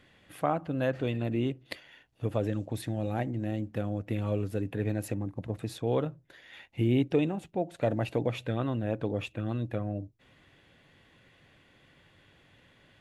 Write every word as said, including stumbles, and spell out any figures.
De fato, né? Tô indo ali, tô fazendo um cursinho online, né? Então eu tenho aulas ali três vezes na semana com a professora. E tô indo aos poucos, cara, mas tô gostando, né? Tô gostando, então.